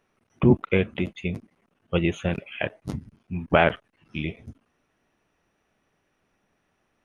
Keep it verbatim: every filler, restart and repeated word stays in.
Took a teaching position at Berkeley.